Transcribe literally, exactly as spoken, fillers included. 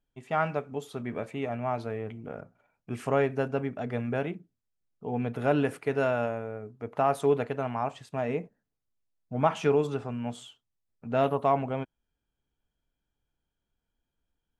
في عندك بص بيبقى فيه انواع زي ال- الفرايد ده ده بيبقى جمبري ومتغلف كده ببتاع سودا كده، انا معرفش اسمها ايه، ومحشي رز في النص. ده ده طعمه جامد.